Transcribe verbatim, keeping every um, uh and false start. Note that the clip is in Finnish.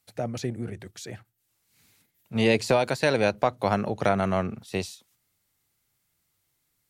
tämmöisiin yrityksiin. Niin eikö se ole aika selviä, että pakkohan Ukrainan on siis